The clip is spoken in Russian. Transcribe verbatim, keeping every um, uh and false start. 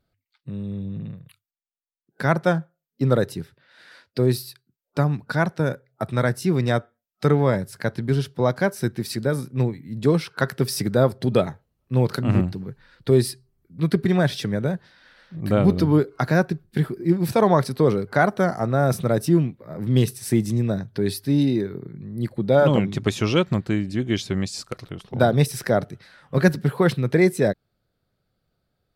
карта и нарратив. То есть там карта от нарратива не отрывается. Когда ты бежишь по локации, ты всегда, ну, идешь как-то всегда туда. Ну, вот как uh-huh. будто бы. То есть, ну, ты понимаешь, о чем я, да? Как да, будто да. бы... А когда ты... И во втором акте тоже. Карта, она с нарративом вместе соединена. То есть ты никуда... Ну, там... типа сюжетно ты двигаешься вместе с картой, условно. Да, вместе с картой. Но когда ты приходишь на третий акт,